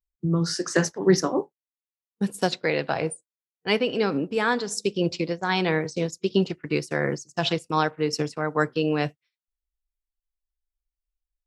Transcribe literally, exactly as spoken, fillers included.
most successful result. That's such great advice. And I think, you know, beyond just speaking to designers, you know, speaking to producers, especially smaller producers who are working with